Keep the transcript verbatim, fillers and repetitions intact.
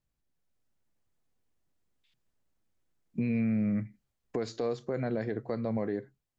Mm, pues todos pueden elegir cuándo morir.